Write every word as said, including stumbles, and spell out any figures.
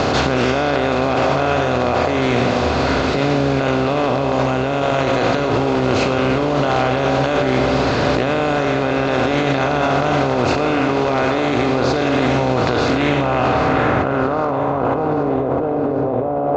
Bismillahirrahmanirrahim. Innallaha wa malaikatahu yusholluna 'alan nabi ya ayyuhalladzina amanu shollu 'alaihi wa sallimu taslima.